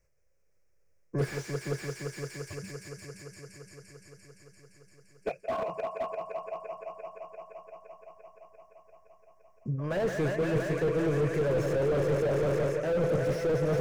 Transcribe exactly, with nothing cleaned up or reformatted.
ماشي كل الفكرة كله زي كده، بس هو الفكرة أنا كنت شايف